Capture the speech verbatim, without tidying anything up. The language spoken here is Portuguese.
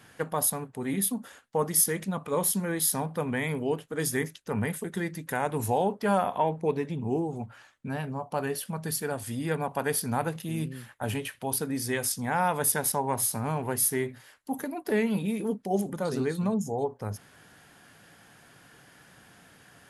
passando por isso, pode ser que na próxima eleição também o outro presidente que também foi criticado volte a- ao poder de novo, né? Não aparece uma terceira via, não aparece nada que Sim. a gente possa dizer assim, ah, vai ser a salvação, vai ser, porque não tem, e o povo Sim, brasileiro sim. não vota.